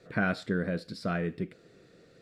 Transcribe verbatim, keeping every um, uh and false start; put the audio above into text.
pastor has decided to